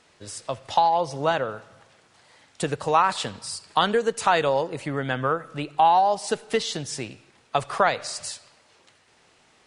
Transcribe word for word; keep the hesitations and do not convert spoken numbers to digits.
of Paul's letter to the Colossians under the title, if you remember, the all-sufficiency of Christ.